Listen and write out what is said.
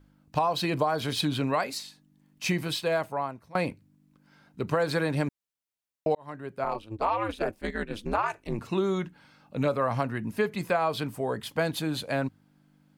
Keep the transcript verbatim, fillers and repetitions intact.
Policy advisor Susan Rice, Chief of Staff Ron Klain. The president himself, four hundred thousand dollars. That figure does not include another one hundred fifty thousand dollars for expenses and